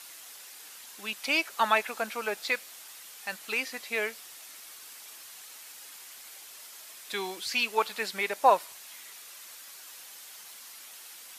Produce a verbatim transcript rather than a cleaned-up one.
We take a microcontroller chip and place it here to see what it is made up of.